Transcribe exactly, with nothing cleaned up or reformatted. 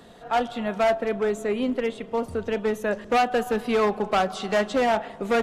Altcineva trebuie să intre și postul trebuie să poată să fie ocupat și de aceea vă